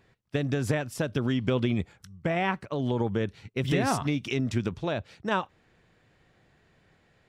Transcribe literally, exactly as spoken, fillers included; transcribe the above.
then does that set the rebuilding back a little bit if they yeah. sneak into the playoff? Now,